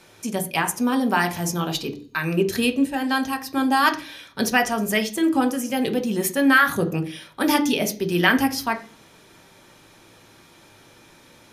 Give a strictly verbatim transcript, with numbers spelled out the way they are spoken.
Sie das erste Mal im Wahlkreis Norderstedt angetreten für ein Landtagsmandat und zweitausendsechzehn konnte sie dann über die Liste nachrücken und hat die S P D-Landtagsfraktion